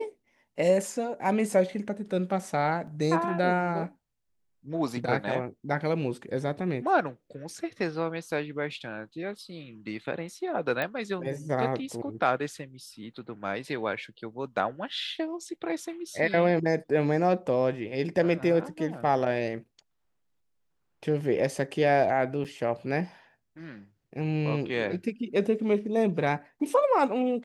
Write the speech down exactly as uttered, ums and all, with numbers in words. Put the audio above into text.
essa a mensagem que ele tá tentando passar dentro da, Caramba. Música, né? daquela, daquela música. Exatamente. Mano, com certeza é uma mensagem bastante, assim, diferenciada, né? Mas eu nunca tinha Exato. escutado esse M C e tudo mais. Eu acho que eu vou dar uma chance pra esse M C, É o, hein? Emet- é o Menor Todd. Ele também tem Ah, outro que ele mano. fala, é. Deixa eu ver, essa aqui é a do Shop, né? Hum, qual Hum, que eu é? tenho que, eu tenho que meio que lembrar. Me fala uma- um,